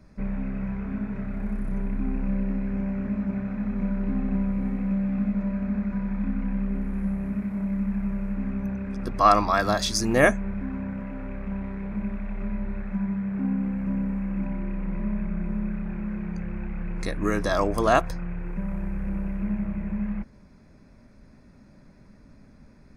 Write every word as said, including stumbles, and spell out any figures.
Put the bottom eyelashes in there. Get rid of that overlap.